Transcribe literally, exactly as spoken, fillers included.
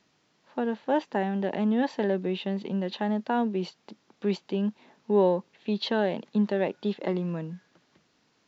for the first time the annual celebrations in the Chinatown precinct will feature an interactive element